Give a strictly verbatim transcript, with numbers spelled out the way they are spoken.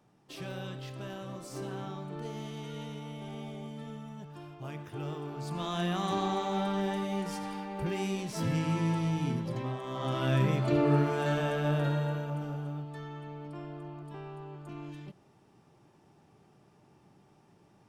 Church bells sounding, I close my eyes, please heed my prayer.